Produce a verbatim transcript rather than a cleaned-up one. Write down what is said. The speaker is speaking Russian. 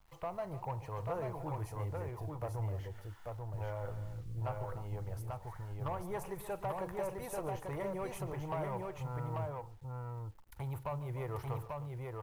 что она не кончила, да, и хуй бы с ней, да, и хуй подумаешь, подумаешь, на кухне ее место, на кухне ее место. Но если все так, как ты описываешь, то я не очень понимаю, не очень понимаю и не вполне верю, что не вполне верю.